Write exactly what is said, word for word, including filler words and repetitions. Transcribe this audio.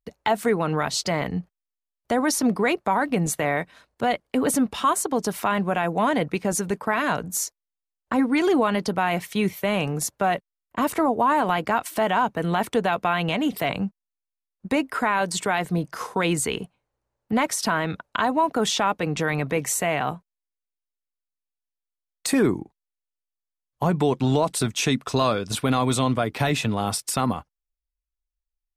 Everyone rushed in. There were some great bargains there, but it was impossible to find what I wanted because of the crowds. I really wanted to buy a few things, but after a while I got fed up and left without buying anything. Big crowds drive me crazy. Next time, I won't go shopping during a big sale. two. I bought lots of cheap clothes when I was on vacation last summer.